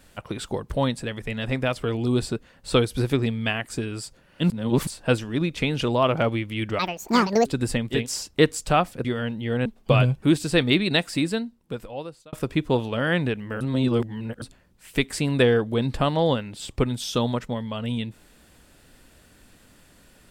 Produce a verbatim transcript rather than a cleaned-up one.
actually scored points and everything. I think that's where Lewis, so specifically Max's influence has really changed a lot of how we view drivers. Yeah, Lewis did the same thing. It's it's tough. You're in, you're in it, but mm-hmm. who's to say? Maybe next season, with all the stuff that people have learned and fixing their wind tunnel and putting so much more money in